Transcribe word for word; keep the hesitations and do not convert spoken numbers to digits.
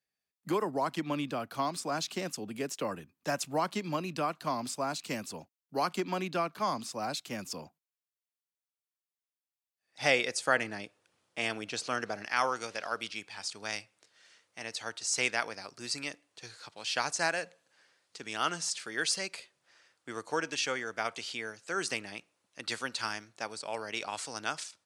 Go to rocketmoney.com slash cancel to get started. That's rocketmoney.com slash cancel. rocketmoney.com slash cancel. Hey, it's Friday night, and we just learned about an hour ago that R B G passed away. And it's hard to say that without losing it. Took a couple of shots at it. To be honest, for your sake, we recorded the show you're about to hear Thursday night, a different time that was already awful enough.